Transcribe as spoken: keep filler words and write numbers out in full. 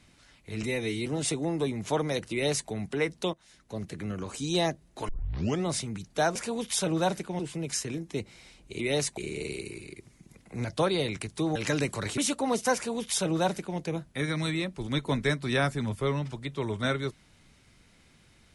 el día de ayer. Un segundo informe de actividades completo, con tecnología, con buenos invitados. Qué gusto saludarte, como es una excelente actividades eh, natoria el que tuvo el alcalde de Corregidora. ¿Cómo estás? Qué gusto saludarte, ¿cómo te va? Edgar, muy bien, pues muy contento, ya se nos fueron un poquito los nervios.